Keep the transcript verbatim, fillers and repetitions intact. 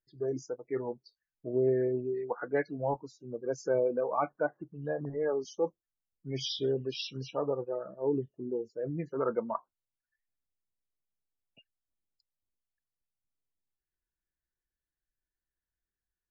باقي لسه فاكرهم وحاجات ومواقف في المدرسة لو قعدت أحكي منها من هنا للصبح مش مش مش هقدر أقولهم كلهم، فاهمني؟ مش هقدر أجمعهم.